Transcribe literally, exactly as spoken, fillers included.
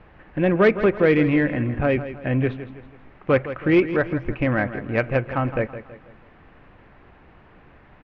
And then right click right in here and type and just click create reference to camera actor. You have to have context